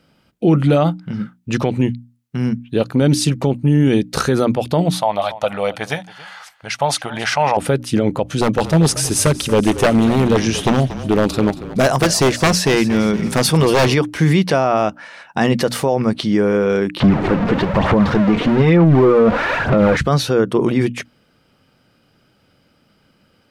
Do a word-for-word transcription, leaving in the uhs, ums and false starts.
au-delà mmh. du contenu. Mmh. C'est-à-dire que même si le contenu est très important, ça on n'arrête pas de le répéter, mais je pense que l'échange, en fait, il est encore plus important parce que c'est ça qui va déterminer l'ajustement de l'entraînement. Bah, en fait, c'est, je pense que c'est une, une façon de réagir plus vite à, à un état de forme qui, euh, qui est peut-être parfois en train de décliner. Ou, euh, euh, je pense, toi, Olivier, tu